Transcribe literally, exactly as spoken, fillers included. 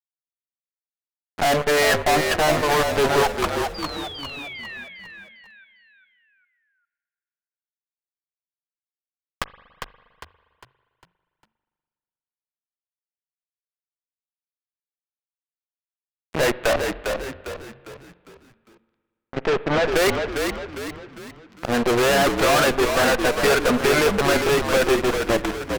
and a function would look like that, like that, like that, like that. It is symmetric, and the way I have drawn it, it cannot appear completely symmetric, but it is symmetric.